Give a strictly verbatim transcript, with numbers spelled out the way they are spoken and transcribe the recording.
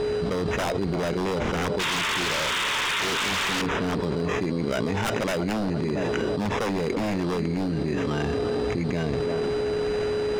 So try to be like little samples and shit, little instrument samples and shit. Me like, man, how can I use this? I'm gonna show you an easy way to use this, man. Keep going.